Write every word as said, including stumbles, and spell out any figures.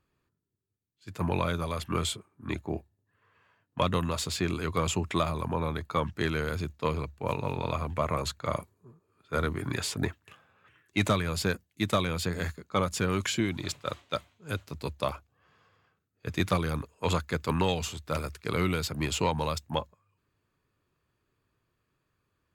Sitä me ollaan Etelässä myös niin kuin Madonnassa sille, joka on suht lähellä Monani Campilio ja sitten toisella puolella lähempää Ranskaa Serviniassa, niin Italia on se, Italia on se ehkä kannattaa on yksi syy niistä, että, että, tota, että Italian osakkeet on noussut tällä hetkellä yleensä, mihin suomalaiset ma-